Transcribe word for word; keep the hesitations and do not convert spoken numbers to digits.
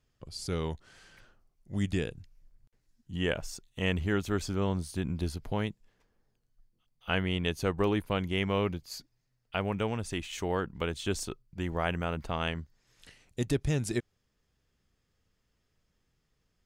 So we did. Yes, and Heroes versus. Villains didn't disappoint. I mean, it's a really fun game mode. It's I don't want to say short, but it's just the right amount of time. It depends. If